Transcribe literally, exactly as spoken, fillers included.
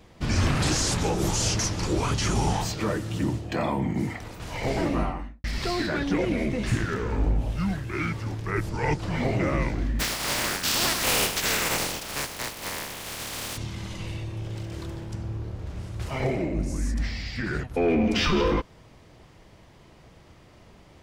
Disposed, Guajo. Strike you down. Hold. Don't double kill. You made your bedrock now. Holy shit. Ultra.